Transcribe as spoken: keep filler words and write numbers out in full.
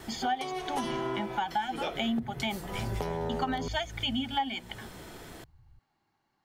Regresó al estudio, enfadado e impotente, y comenzó a escribir la letra.